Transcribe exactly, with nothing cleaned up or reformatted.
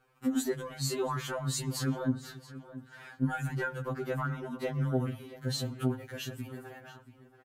Pus de Dumnezeu așa un simțământ. Noi vedeam după câteva minute nori că se întunecă și vine vremea.